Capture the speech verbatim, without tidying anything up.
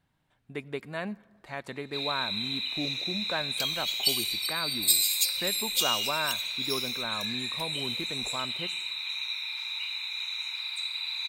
เด็กๆนั้นแทบจะเรียกได้ว่ามีภูมิคุ้มกันสำหรับโควิด สิบเก้า อยู่ Facebook กล่าวว่าวิดีโอดังกล่าวมีข้อมูลที่เป็นความเท็จ